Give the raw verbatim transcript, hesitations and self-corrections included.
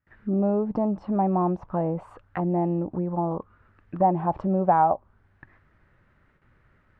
moved into my mom's place, and then we will then have to move out